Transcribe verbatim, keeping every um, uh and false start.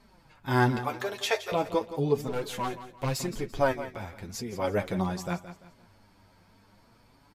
And I'm going to check that I've got all of the notes right by simply playing it back and see if I recognise that.